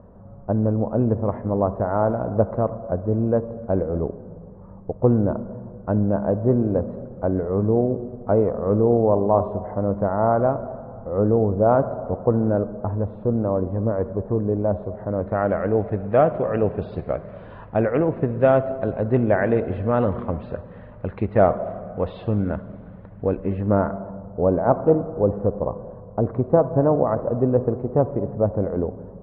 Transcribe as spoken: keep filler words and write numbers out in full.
أن المؤلف رحمه الله تعالى ذكر أدلة العلو، وقلنا أن أدلة العلو أي علو الله سبحانه وتعالى علو ذات، وقلنا أهل السنة والجماعة يثبتون لله سبحانه وتعالى علو في الذات وعلو في الصفات. العلو في الذات الأدلة عليه إجمالا خمسة: الكتاب والسنة والإجماع والعقل والفطرة. الكتاب تنوعت أدلة الكتاب في إثبات العلو،